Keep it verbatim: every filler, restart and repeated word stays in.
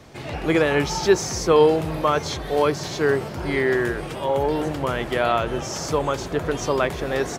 Look at that, there's just so much oyster here. Oh my god, there's so much different selection. It's